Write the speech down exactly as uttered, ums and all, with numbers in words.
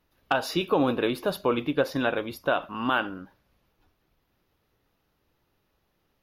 Así como entrevistas políticas en la revista "Man".